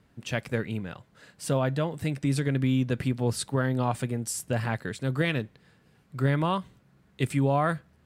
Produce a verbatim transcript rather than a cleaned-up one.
check their email. So I don't think these are going to be the people squaring off against the hackers. Now, granted, Grandma, if you are,